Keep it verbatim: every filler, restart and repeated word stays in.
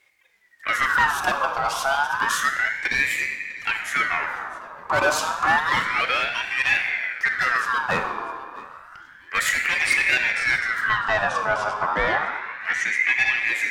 Você